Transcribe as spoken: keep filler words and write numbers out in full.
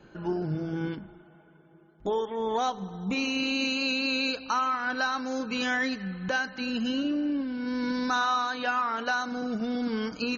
قل ربي أعلم بعدتهم ما يعلمهم